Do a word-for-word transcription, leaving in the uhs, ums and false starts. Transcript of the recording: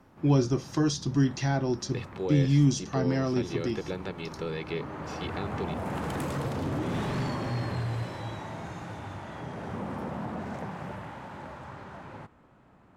was the first to breed cattle to Después, be used tipo, primarily for beef. Este planteamiento de que si Anthony